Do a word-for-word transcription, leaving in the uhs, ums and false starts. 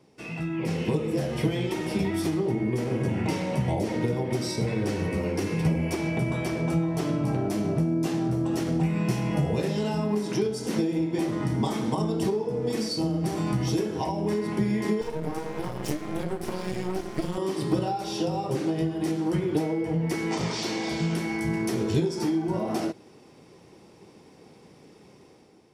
But that train keeps rolling on down the Saturday town. When I was just a baby, my mama told me, son, she'd always be good. You never play with guns, but I shot a man in Reno. Just to what?